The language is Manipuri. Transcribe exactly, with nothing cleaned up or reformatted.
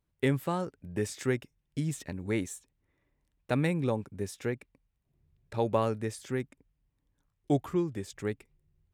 Imphal district is and west, Tamenglong district, Thoubal district, Ukhrul district,